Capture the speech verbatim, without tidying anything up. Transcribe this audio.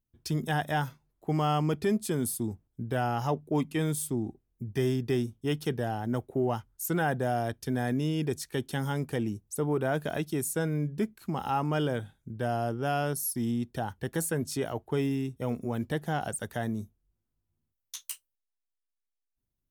tun ‘ya'ya, kuma mutuncinsu da haƙoƙinsu daidai yake da na kowa. Suna da tunani da cikakken hankali, saboda haka ake son duk mu'amalar da za su yi ta ta kasance akwai ‘yan'uwantaka a tsakani.